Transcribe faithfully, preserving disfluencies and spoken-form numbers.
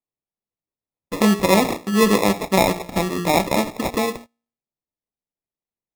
Im Press wurde er zwar als Kandidat aufgestellt,